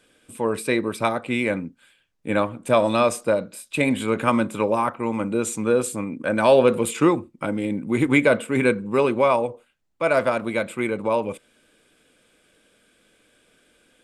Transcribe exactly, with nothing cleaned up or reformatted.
for Sabres hockey, and you know, telling us that changes are coming to the locker room and this and this, and and all of it was true. I mean, we we got treated really well, but I thought we got treated well with